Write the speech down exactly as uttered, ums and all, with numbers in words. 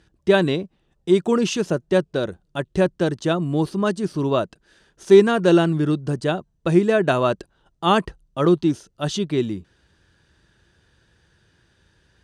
त्याने एकोणीसशे सत्त्यात्तर अठ्ठ्यात्तरच्या मोसमाची सुरुवात सेनादलांविरुद्धच्या पहिल्या डावात आठ अडोतीस अशी केली.